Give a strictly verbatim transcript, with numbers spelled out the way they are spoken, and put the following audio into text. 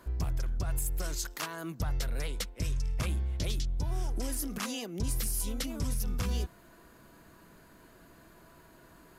Батыр батыстан шыққан батыр, ей, ей, ей, ей. Өзім білем, не істесем де өзім білем.